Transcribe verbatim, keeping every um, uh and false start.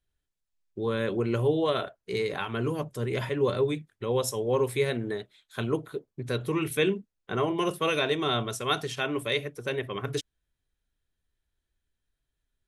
و- واللي هو إيه، عملوها بطريقة حلوة قوي، اللي هو صوروا فيها ان خلوك انت طول الفيلم. انا اول مرة اتفرج عليه ما ما سمعتش عنه في اي حتة تانية، فما حدش